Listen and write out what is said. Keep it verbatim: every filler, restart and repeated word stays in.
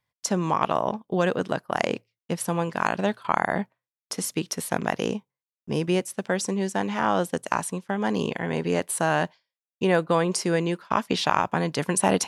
to model what it would look like if someone got out of their car to speak to somebody. Maybe it's the person who's unhoused that's asking for money, or maybe it's uh, you know, going to a new coffee shop on a different side of